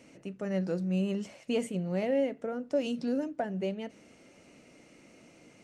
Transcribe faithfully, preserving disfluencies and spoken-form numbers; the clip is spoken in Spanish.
tipo en el dos mil diecinueve de pronto, incluso en pandemia